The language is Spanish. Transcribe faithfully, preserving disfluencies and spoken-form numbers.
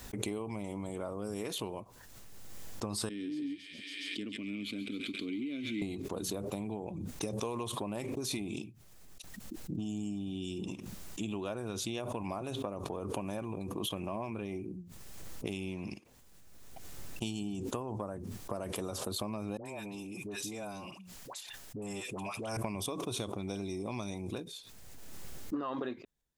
que yo me, me gradué de eso. Entonces quiero poner un centro de tutorías y pues ya tengo ya todos los conectes y, y, y lugares así ya formales para poder ponerlo, incluso el nombre y, y, y todo para, para que las personas vengan y decidan eh, tomar clases con nosotros y aprender el idioma de inglés. No, hombre,